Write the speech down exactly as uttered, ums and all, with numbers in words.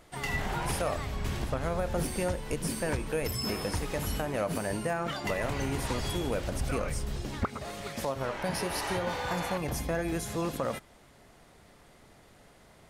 So, for her weapon skill, it's very great because you can stun your opponent down by only using two weapon skills. For her passive skill, I think it's very useful for a